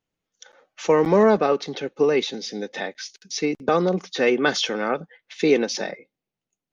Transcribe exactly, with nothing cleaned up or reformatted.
For more about interpolations in the text, see Donald J. Mastronarde, Phi and Essay.